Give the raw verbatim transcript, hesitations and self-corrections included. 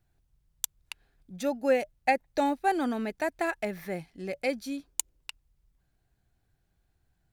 Dzogoe etɔ̃ ƒe nɔnɔmetata eve le edzi.